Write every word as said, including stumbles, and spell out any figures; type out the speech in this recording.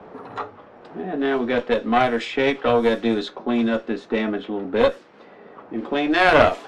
And now we got that miter shaped. All we got to do is clean up this damage a little bit and clean that up.